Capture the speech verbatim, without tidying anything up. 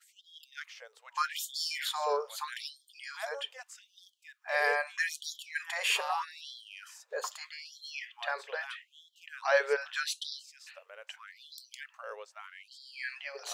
actions, which so something use it, and there's documentation on S T D template. I will just a minute. Prayer was that.